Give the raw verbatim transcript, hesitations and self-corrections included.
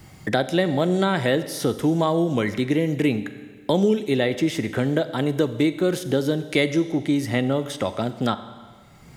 कार्टांतले मन्ना हेल्थ सथु मावू multigrain drink, Amul इलायची श्रीखंड आनी the bakers dozen cashew cookies हे नग स्टॉकांत नात.